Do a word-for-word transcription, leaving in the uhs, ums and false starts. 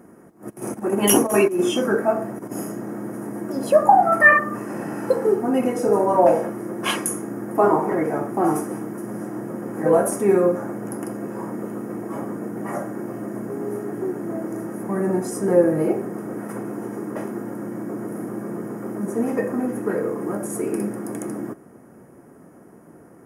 Want to hand Chloe the sugar cup? The sugar cup! Let me get to the little funnel. Here we go, funnel. Here, let's do... Pour it in there slowly. Is any of it coming through? Let's see.